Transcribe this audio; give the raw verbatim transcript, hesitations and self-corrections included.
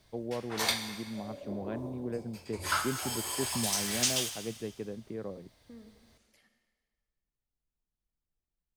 يتصور ولازم نجيب ما اعرفش مغني ولازم ت... يمشي بطقوس معينة وحاجات زي كده، انت ايه رأيك؟ مم.